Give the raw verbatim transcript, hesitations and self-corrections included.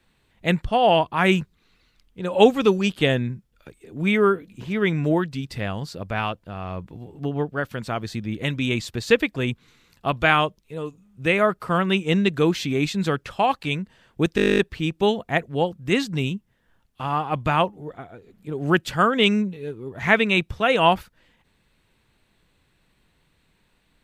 And Paul, I, you know, over the weekend, we were hearing more details about, uh, we'll reference obviously the N B A specifically, about, you know, they are currently in negotiations or talking with the people at Walt Disney uh, about, uh, you know, returning, uh, having a playoff